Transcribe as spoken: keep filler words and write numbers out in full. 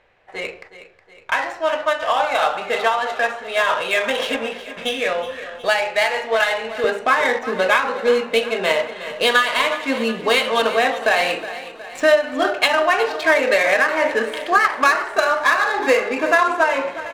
I just want to punch all y'all because y'all are stressing me out and you're making me feel like that is what I need to aspire to. Like I was really thinking that. And I actually went on a website to look at a waist trainer and I had to slap myself out of it because I was like,